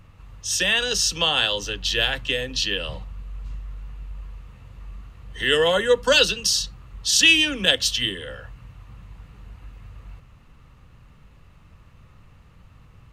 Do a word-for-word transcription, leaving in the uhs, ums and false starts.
Santa smiles at Jack and Jill. Here are your presents. See you next year.